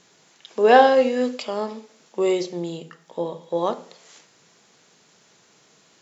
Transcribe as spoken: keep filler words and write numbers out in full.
Will you come with me or what?